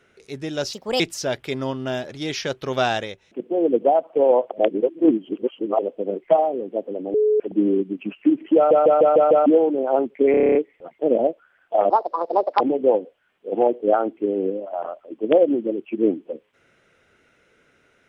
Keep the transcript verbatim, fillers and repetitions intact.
e della sicurezza che non riesce a trovare. Che poi è legato alla crisi, alla povertà, legato alla mancanza di, di giustizia, anche però a modo a volte anche ai governi dell'Occidente.